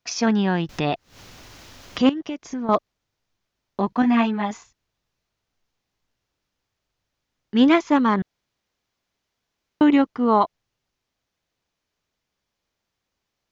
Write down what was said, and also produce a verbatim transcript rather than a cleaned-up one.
所において献血を行います。皆様の協力を